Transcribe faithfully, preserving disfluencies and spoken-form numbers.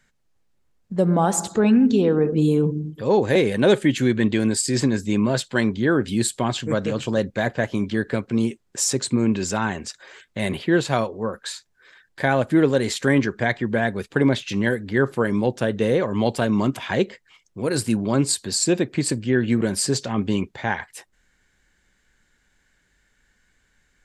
The Must Bring Gear Review. Oh, hey, another feature we've been doing this season is the Must Bring Gear Review, sponsored by the ultralight backpacking gear company, Six Moon Designs. And here's how it works. Kyle, if you were to let a stranger pack your bag with pretty much generic gear for a multi-day or multi-month hike, what is the one specific piece of gear you would insist on being packed?